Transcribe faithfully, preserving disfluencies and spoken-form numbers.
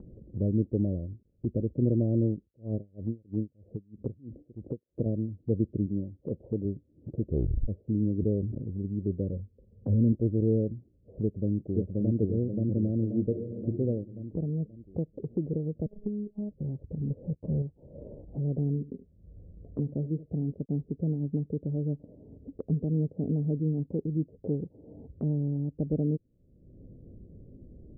velmi pomalé. I tady v tom románu ta hlavní hrdinka sedí první čtyřicet stran ve vitríně v obchodu, a si někdo z lidí vybere. A jenom pozoruje svět venku. Jak vám to bylo, vám románu vůbec vypadalo? Pro mě to figurovo patří a já v tom jako hledám na každý stránce tam si to náznaky toho, že on tam něco nahodí nějakou udičku a ta bude mít